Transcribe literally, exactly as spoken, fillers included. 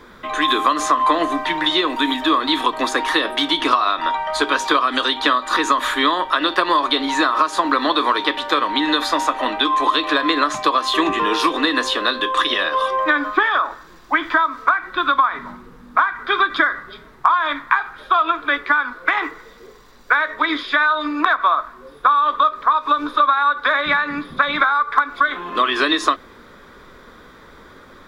Plus de vingt-cinq ans, vous publiez en deux mille deux un livre consacré à Billy Graham. Ce pasteur américain très influent a notamment organisé un rassemblement devant le Capitole en mille neuf cent cinquante-deux pour réclamer l'instauration d'une journée nationale de prière. Until we come back to the Bible, back to the church, I am absolutely convinced that we shall never solve the problems of our day and save our country. Dans les années cinquante,